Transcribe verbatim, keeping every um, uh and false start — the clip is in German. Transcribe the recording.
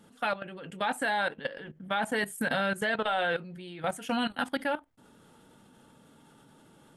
Frage, du, du warst ja, äh, warst ja jetzt äh, selber irgendwie, warst du schon mal in Afrika?